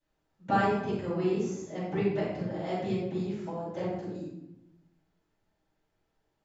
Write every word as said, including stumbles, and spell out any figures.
buy takeaways and bring back to the Airbnb for them to eat